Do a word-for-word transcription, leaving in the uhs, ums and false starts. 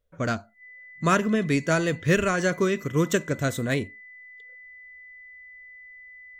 पड़ा। मार्ग में बेताल ने फिर राजा को एक रोचक कथा सुनाई।